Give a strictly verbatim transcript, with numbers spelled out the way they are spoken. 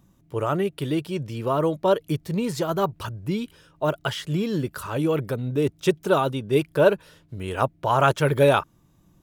पुराने किले की दीवारों पर इतनी ज़्यादा भद्दी और अश्लील लिखाई और गंदे चित्र आदि देखकर मेरा पारा चढ़ गया।